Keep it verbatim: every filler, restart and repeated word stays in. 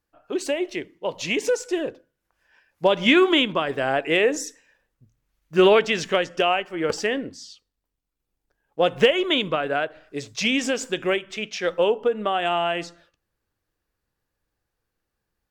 Who saved you? Well, Jesus did. What you mean by that is the Lord Jesus Christ died for your sins. What they mean by that is Jesus, the great teacher, opened my eyes